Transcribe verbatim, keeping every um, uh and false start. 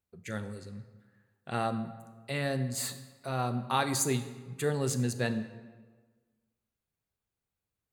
of journalism. Um, and um, obviously, journalism has been